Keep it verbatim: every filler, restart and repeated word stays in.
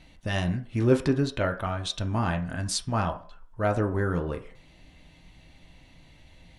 Then he lifted his dark eyes to mine and smiled, rather wearily.